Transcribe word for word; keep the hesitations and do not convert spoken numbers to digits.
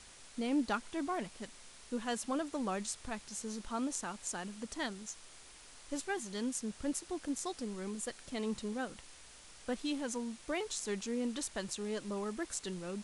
named Doctor Barnicot, who has one of the largest practices upon the south side of the Thames. His residence and principal consulting room is at Cannington Road, but he has a branch surgery and dispensary at Lower Brixton Road